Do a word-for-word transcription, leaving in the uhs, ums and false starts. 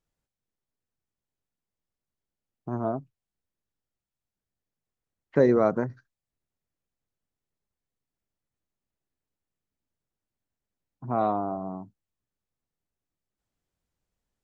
हाँ हाँ। सही बात है। हाँ